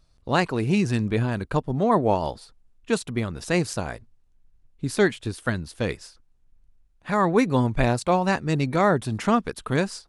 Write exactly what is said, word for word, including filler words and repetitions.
Likely he's in behind a couple more walls, just to be on the safe side. He searched his friend's face. How are we going past all that many guards and trumpets, Chris?